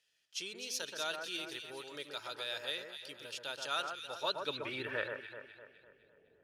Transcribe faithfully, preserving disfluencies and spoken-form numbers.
चीनी सरकार की एक रिपोर्ट में कहा गया है कि भ्रष्टाचार बहुत गंभीर है।